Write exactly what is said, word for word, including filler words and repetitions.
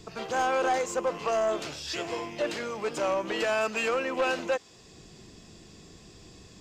Up in paradise up above, if you would tell me I'm the only one that